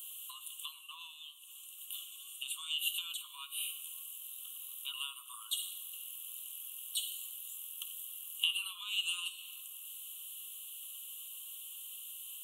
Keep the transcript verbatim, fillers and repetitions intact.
little knoll is where you stood to watch Atlanta burn. And in a way that